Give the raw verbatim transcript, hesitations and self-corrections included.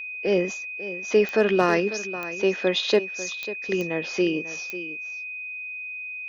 is safer lives, safer ships, cleaner seas.